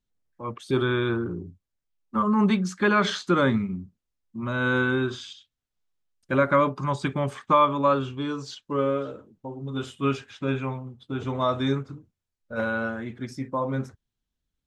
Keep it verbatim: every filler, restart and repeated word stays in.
Acaba por ser, eh, não, não digo se calhar estranho, mas se calhar acaba por não ser confortável às vezes para, para alguma das pessoas que estejam, que estejam lá dentro, ah, e principalmente.